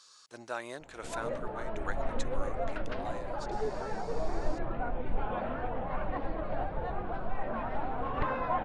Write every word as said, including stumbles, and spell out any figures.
then Diane could have found her way directly to her own people, I asked.